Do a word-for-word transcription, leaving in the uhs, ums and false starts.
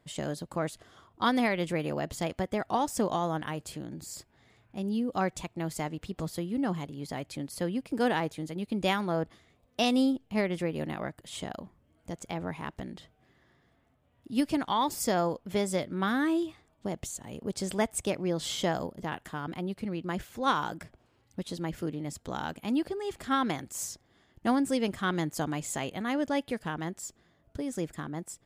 shows, of course, on the Heritage Radio website, but they're also all on iTunes. And you are techno-savvy people, so you know how to use iTunes. So you can go to iTunes and you can download any Heritage Radio Network show that's ever happened. You can also visit my website, which is lets get real show dot com, and you can read my flog, which is my foodiness blog. And you can leave comments. No one's leaving comments on my site, and I would like your comments. Please leave comments.